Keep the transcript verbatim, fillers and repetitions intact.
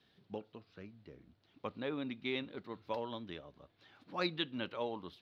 both upside down. But now and again it would fall on the other. Why didn't it always